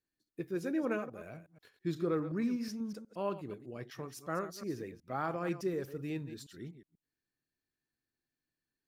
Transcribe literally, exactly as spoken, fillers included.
If there's anyone out there who's got a reasoned argument why transparency is a bad idea for the industry,